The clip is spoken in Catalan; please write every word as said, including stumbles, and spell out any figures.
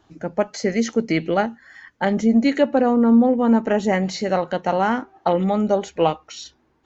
que pot ser discutible, ens indica però una molt bona presència del català al món dels blogs.